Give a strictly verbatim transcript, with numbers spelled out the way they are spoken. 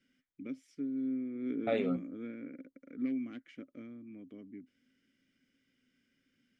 بس آه، ايوه. لا- لو معاك شقة الموضوع بيبقى